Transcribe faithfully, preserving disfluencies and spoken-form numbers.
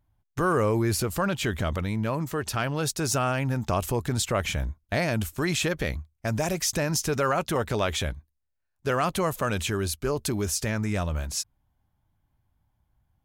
Burrow is a furniture company known for timeless design and thoughtful construction, and free shipping, and that extends to their outdoor collection. Their outdoor furniture is built to withstand the elements,